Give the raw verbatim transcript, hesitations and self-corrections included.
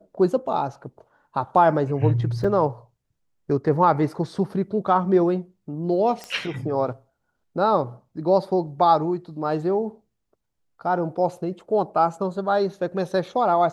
coisa básica. Rapaz, mas eu não vou mentir pra você não. Eu teve uma vez que eu sofri com um carro meu, hein? Nossa senhora. Não, igual se for barulho e tudo mais, eu, cara, eu não posso nem te contar, senão você vai, você vai começar a chorar.